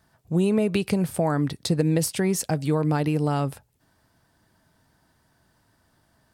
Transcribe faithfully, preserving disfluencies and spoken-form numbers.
we may be conformed to the mysteries of your mighty love.